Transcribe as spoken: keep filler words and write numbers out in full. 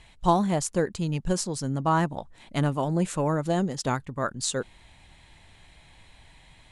Paul has thirteen epistles in the Bible, and of only four of them is Doctor Barton certain.